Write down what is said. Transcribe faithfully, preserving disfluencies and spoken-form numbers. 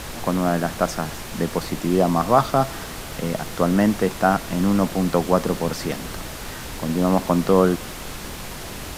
con una de las tasas de positividad más bajas, eh, actualmente está en uno punto cuatro por ciento. Continuamos con todo el